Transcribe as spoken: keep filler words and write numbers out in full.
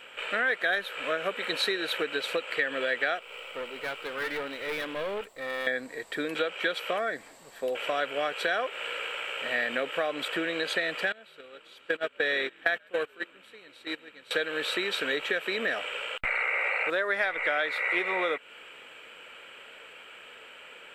Alright guys, well I hope you can see this with this flip camera that I got. But we got the radio in the A M mode and it tunes up just fine. A full five watts out and no problems tuning this antenna. So let's spin up a Pactor frequency and see if we can send and receive some H F email. Well there we have it guys, even with a